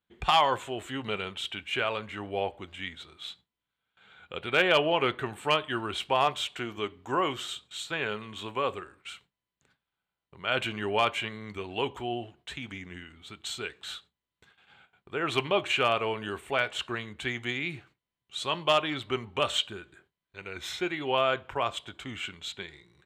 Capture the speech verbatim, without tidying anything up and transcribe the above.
powerful few minutes to challenge your walk with Jesus. Uh, today I want to confront your response to the gross sins of others. Imagine you're watching the local T V news at six. There's a mugshot on your flat screen T V. Somebody's been busted in a citywide prostitution sting.